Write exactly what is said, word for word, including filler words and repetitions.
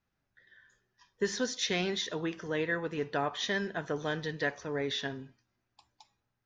This was changed a week later with the adoption of the London Declaration.